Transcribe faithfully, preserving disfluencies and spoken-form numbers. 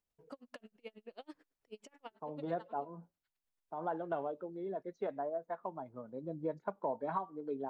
không cần tiền nữa thì chắc là Không tôi biết làm. tóm tóm lại lúc đầu anh cũng nghĩ là cái chuyện đấy sẽ không ảnh hưởng đến nhân viên thấp cổ bé họng như mình làm